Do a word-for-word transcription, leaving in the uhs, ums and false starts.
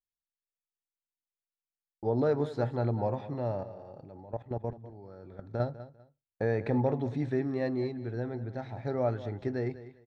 والله بص، احنا لما رحنا لما رحنا برضو الغردقة، آه، كان برضو في فهمني يعني ايه البرنامج بتاعها حلو، علشان كده ايه